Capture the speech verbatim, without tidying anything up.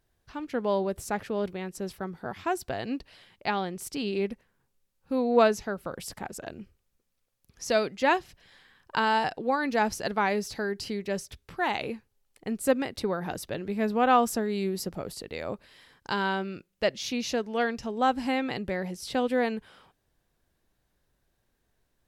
comfortable with sexual advances from her husband, Alan Steed, who was her first cousin. So Jeff, uh, Warren Jeffs advised her to just pray and submit to her husband, because what else are you supposed to do? Um, that she should learn to love him and bear his children,